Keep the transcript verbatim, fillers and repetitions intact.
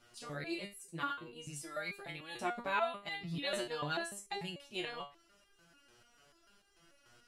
story. It's not an easy story for anyone to talk about, and he doesn't know us. I think, you know,